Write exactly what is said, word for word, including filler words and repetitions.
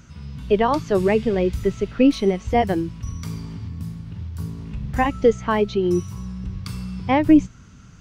It also regulates the secretion of sebum. Practice hygiene. Every